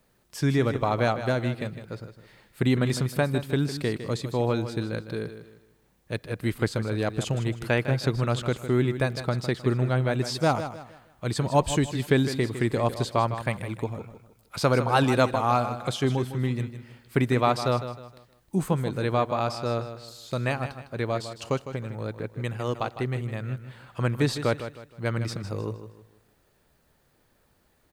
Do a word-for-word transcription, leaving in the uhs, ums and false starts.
Tidligere var det bare hver, hver weekend. Altså, fordi man ligesom fandt et fællesskab, også i forhold til, at, øh, at, at vi for eksempel, at jeg personligt ikke drikker, så kunne man også godt føle, i dansk kontekst kunne det nogle gange være lidt svært at ligesom opsøge de fællesskaber, fordi det oftest var omkring alkohol. Og så var det meget lettere bare at søge mod familien, fordi det var så uformelt, og det var bare så, så nært, og det var så trygt på en måde, at, at man havde bare det med hinanden, og man vidste godt, hvad man ligesom havde.